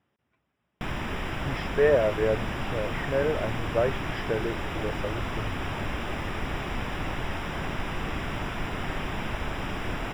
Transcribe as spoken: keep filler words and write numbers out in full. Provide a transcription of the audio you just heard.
Die Späher werden schnell eine seichte Stelle zu Wasser gefunden.